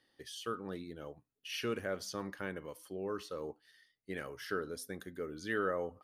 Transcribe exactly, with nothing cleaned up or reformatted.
they certainly, you know, should have some kind of a floor. So, you know, sure, this thing could go to zero.